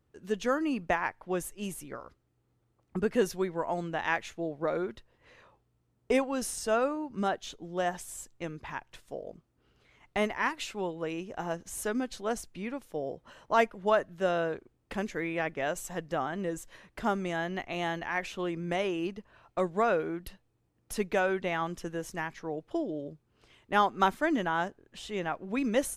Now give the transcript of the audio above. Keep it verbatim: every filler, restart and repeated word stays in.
the journey back was easier because we were on the actual road. It was so much less impactful and actually uh, so much less beautiful. Like what the country, I guess, had done is come in and actually made a road to go down to this natural pool. Now, my friend and I, she and I, we missed